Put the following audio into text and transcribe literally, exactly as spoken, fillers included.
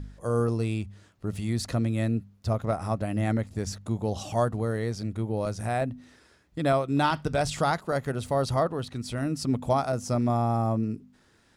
early reviews coming in talk about how dynamic this Google hardware is, and Google has had, you know, not the best track record as far as hardware is concerned. Some uh, some um,